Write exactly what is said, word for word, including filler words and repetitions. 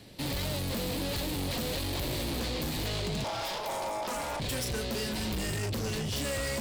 Dressed up in a negligee.